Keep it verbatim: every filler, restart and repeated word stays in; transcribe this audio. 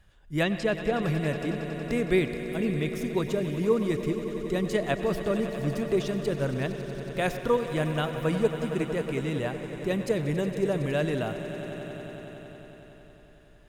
यांच्या त्या महिन्यातील ते बेट आणि मेक्सिकोच्या लिओन येथील त्यांच्या ॲपॉस्टॉलिक व्हिजिटेशनच्या दरम्यान कॅस्ट्रो यांना वैयक्तिकरित्या केलेल्या त्यांच्या विनंतीला मिळालेला